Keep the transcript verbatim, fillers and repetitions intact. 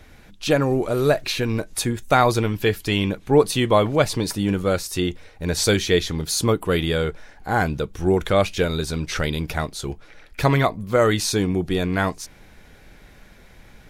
General Election two thousand fifteen, brought to you by Westminster University in association with Smoke Radio and the Broadcast Journalism Training Council. Coming up very soon will be announced